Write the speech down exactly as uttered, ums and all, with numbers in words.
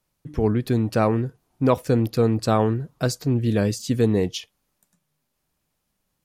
pour Luton Town, Northampton Town, Aston Villa et Stevenage.